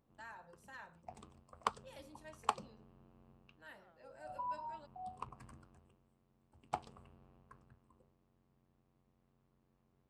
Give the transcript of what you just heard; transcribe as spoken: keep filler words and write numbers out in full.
confortável, sabe? E aí a gente vai seguindo, né? Eu, eu, eu, eu, eu...